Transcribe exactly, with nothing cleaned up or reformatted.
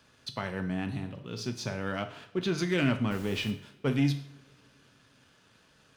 Spider-Man handle this, et cetera, which is a good enough motivation. But these